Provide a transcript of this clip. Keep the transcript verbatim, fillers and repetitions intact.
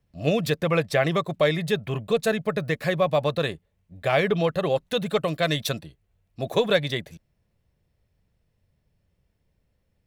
ମୁଁ ଯେତେବେଳେ ଜାଣିବାକୁ ପାଇଲି ଯେ ଦୁର୍ଗ ଚାରିପଟେ ଦେଖାଇବା ବାବଦରେ ଗାଇଡ୍ ମୋ'ଠାରୁ ଅତ୍ୟଧିକ ଟଙ୍କା ନେଇଛନ୍ତି, ମୁଁ ଖୁବ୍ ରାଗିଯାଇଥିଲି।